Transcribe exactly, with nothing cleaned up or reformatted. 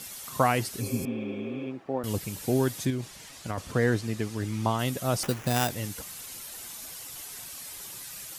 Christ is meaningful and looking forward to, and our prayers need to remind us of that. And